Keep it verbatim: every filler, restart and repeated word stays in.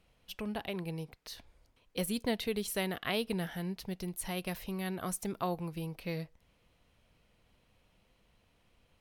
Stunde eingenickt. Er sieht natürlich seine eigene Hand mit den Zeigefingern aus dem Augenwinkel.